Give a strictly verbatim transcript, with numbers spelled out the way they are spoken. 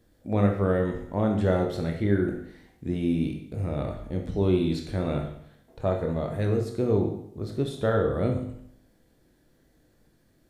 whenever I'm on jobs and I hear the uh, employees kind of talking about, hey, let's go, let's go start our own.